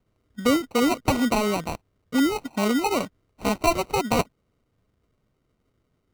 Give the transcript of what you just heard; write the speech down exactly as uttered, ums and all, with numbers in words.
Bengkelnya teh hidayah dah. Ini helmer rata-rata dah.